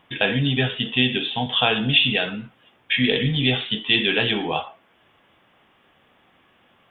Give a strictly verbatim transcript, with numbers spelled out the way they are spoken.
à l'université de Central Michigan, puis à l'université de l'Iowa.